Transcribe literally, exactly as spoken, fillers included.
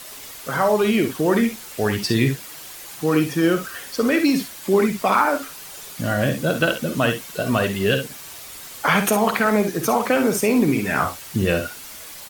How old are you? forty? forty-two. forty-two. So maybe he's forty-five. All right. That that that might that might be it. It's all kind of it's all kind of the same to me now. Yeah.